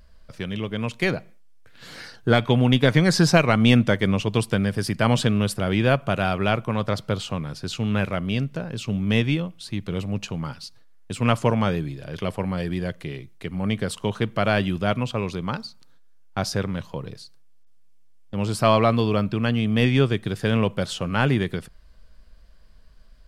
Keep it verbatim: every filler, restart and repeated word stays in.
y lo que nos queda. La comunicación es esa herramienta que nosotros te necesitamos en nuestra vida para hablar con otras personas. Es una herramienta, es un medio, sí, pero es mucho más. Es una forma de vida, es la forma de vida que, que Mónica escoge para ayudarnos a los demás a ser mejores. Hemos estado hablando durante un año y medio de crecer en lo personal y de crecer